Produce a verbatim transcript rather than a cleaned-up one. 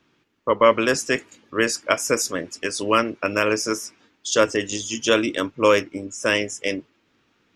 Probabilistic risk assessment is one analysis strategy usually employed in science and